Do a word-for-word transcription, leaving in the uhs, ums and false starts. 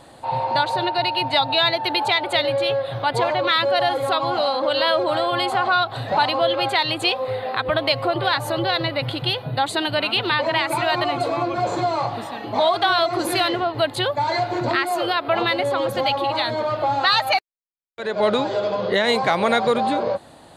दर्शन करिकी यज्ञ आलती भी चाट चली पछपटे माँ कर सब होला हुड़ुहुड़ी सह हरिबोल भी चली आपण देखु आसतु आम देखिकी दर्शन करिकी माँ कर आशीर्वाद नहीं बहुत खुशी अनुभव करछु आसतु आपण मैंने समस्त देखिकी जातु पड़ू यह कामना करुचु।